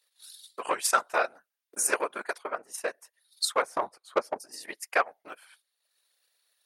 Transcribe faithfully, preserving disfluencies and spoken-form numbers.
Rue Sainte-Anne, zéro deux quatre-vingt-dix-sept soixante soixante-dix-huit quarante-neuf.